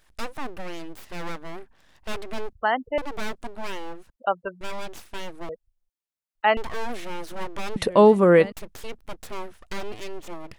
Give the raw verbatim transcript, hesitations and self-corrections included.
Evergreens, however, had been planted about the grave of the village favorite, and osiers were bunted over it to keep the turf uninjured.